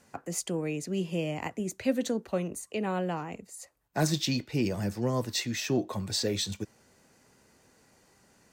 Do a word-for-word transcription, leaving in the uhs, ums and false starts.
the stories we hear at these pivotal points in our lives. As a G P, I have rather too short conversations with